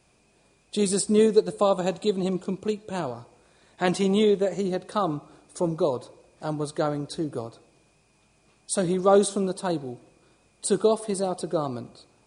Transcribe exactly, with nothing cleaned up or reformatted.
Jesus knew that the Father had given him complete power, and he knew that he had come from God and was going to God. So he rose from the table, took off his outer garment,